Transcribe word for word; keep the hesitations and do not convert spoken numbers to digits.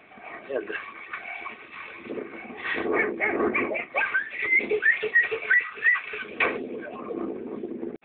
Geldi.